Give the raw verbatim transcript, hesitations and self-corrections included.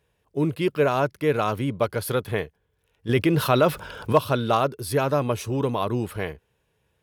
ان کی قراءت کے راوی بکثرت ہیں لیکن خلف و خلاد زیادہ مشہور و معروف ہیں۔